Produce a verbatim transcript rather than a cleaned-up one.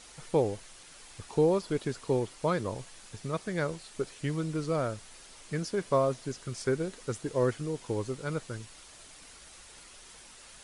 four. The cause which is called final is nothing else but human desire, insofar as it is considered as the original cause of anything.